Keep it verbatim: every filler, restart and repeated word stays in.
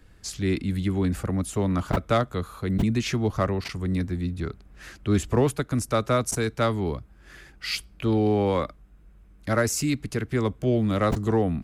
и в его информационных атаках ни до чего хорошего не доведет. То есть просто констатация того, что Россия потерпела полный разгром